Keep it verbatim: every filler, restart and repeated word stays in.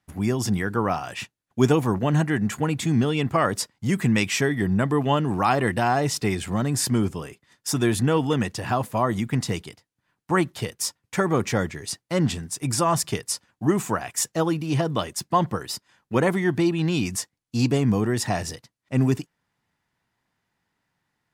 wheels in your garage. With over one hundred twenty-two million parts, you can make sure your number one ride or die stays running smoothly. So there's no limit to how far you can take it. Brake kits, turbochargers, engines, exhaust kits, roof racks, L E D headlights, bumpers, whatever your baby needs, eBay Motors has it. And with